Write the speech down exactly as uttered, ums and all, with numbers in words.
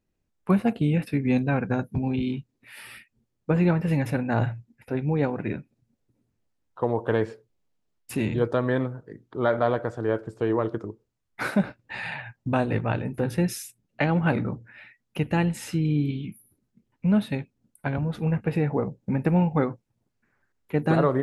Pues aquí estoy bien, la verdad, muy, básicamente sin hacer nada. Estoy muy aburrido. ¿Cómo crees? Sí, Yo también, eh, la- da la casualidad que estoy igual que tú. vale, vale. Entonces, hagamos algo. ¿Qué tal si, no sé, hagamos una especie de juego? Inventemos un juego. ¿Qué tal? Claro,